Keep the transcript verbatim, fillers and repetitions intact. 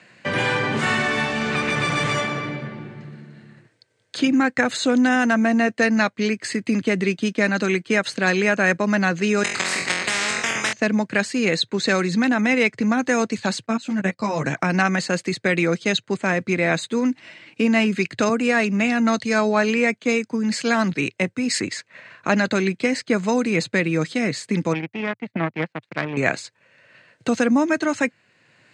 Κύμα καύσωνα αναμένεται να πλήξει την κεντρική και ανατολική Αυστραλία τα επόμενα δύο θερμοκρασίες που σε ορισμένα μέρη εκτιμάται ότι θα σπάσουν ρεκόρ. Ανάμεσα στις περιοχές που θα επηρεαστούν είναι η Βικτόρια, η Νέα Νότια Ουαλία και η Κουινσλάνδη. Επίσης, ανατολικές και βόρειες περιοχές στην πολιτεία της Νότιας Αυστραλίας. Το θερμόμετρο θα